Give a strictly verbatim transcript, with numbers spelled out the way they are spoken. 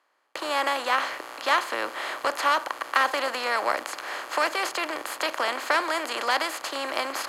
Kiana Yafu with Top Athlete of the Year awards. Fourth-year student Sticklin from Lindsay led his team in